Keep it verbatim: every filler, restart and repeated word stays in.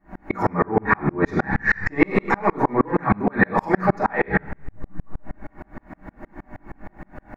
มีคนมาร่วมทำด้วยใช่ไหมทีนี้ถ้าเรามีคนมาร่วมทำด้วยเนี่ยเราไม่เข้าใจ